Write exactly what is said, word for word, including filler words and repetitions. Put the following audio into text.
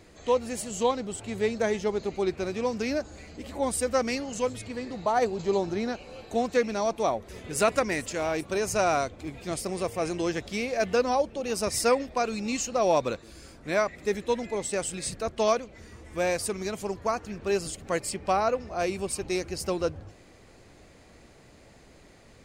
todos esses ônibus que vêm da região metropolitana de Londrina e que concentram também os ônibus que vêm do bairro de Londrina com o terminal atual. Exatamente, a empresa que nós estamos fazendo hoje aqui é dando autorização para o início da obra. Né? Teve todo um processo licitatório, é, se eu não me engano foram quatro empresas que participaram, aí você tem a questão da